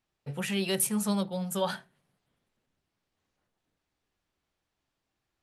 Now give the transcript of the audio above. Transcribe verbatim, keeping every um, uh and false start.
也不是一个轻松的工作。